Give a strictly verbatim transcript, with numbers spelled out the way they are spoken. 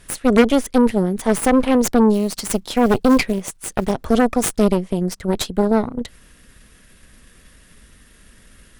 This religious influence has sometimes been used to secure the interests of that political state of things to which he belonged.